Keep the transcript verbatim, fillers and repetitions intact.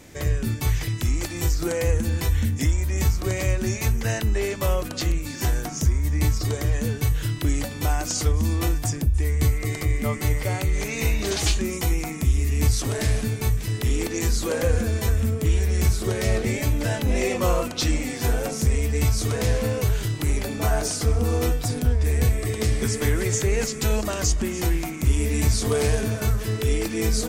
It is well, it is well in the name of Jesus. It is well with my soul today. Now make I hear you singing. It is well, it is well, it is well in the name of Jesus. It is well with my soul today. The Spirit says to my spirit, it is well, it is